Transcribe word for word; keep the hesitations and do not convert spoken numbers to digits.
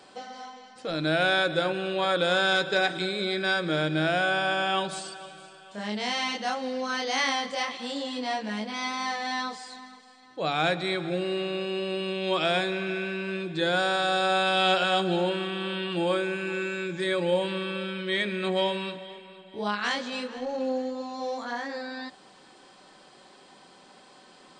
فنادوا ولا تحين مناص فنادوا ولا تحين مناص وعجبوا أن جاءهم منذر منهم وعجبوا أن